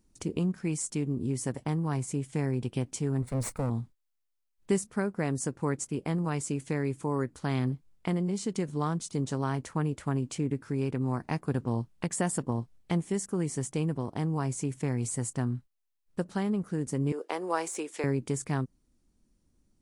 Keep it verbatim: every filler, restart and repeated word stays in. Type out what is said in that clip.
to increase student use of N Y C Ferry to get to and from school. This program supports the N Y C Ferry Forward Plan, an initiative launched in July twenty twenty-two to create a more equitable, accessible, and fiscally sustainable N Y C Ferry system. The plan includes a new N Y C Ferry discount